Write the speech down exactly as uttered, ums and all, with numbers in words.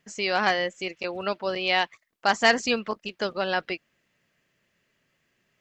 Si vas a decir que uno podía pasarse un poquito con la